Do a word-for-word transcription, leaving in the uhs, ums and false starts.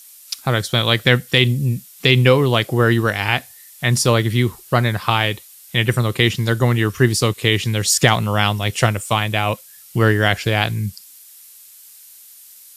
how to explain it? Like they they they know like where you were at, and so like if you run and hide in a different location, they're going to your previous location. They're scouting around, like trying to find out where you're actually at. And